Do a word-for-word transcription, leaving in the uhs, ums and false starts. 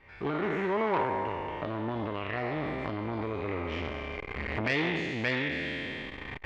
en el món de la ràdio, en el món de la televisió. Menys, menys